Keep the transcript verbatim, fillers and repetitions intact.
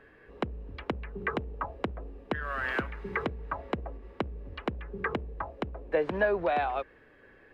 Here I am. There's nowhere I